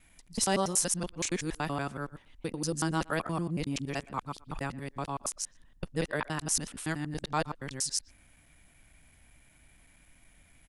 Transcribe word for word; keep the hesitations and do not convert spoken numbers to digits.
Despite smoke truth, however, it was not recommended that box. The Smith firm the doctors.